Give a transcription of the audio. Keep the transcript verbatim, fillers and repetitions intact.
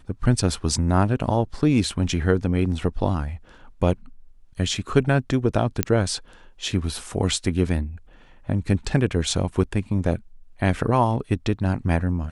The princess was not at all pleased when she heard the maiden's reply, but, as she could not do without the dress, she was forced to give in, and contented herself with thinking that, after all, it did not matter much.